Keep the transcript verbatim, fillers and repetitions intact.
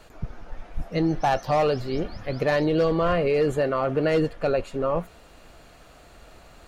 In pathology, a granuloma is an organized collection of